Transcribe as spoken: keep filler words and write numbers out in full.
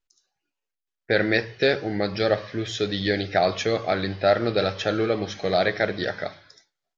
Permette un maggior afflusso di ioni calcio all'interno della cellula muscolare cardiaca.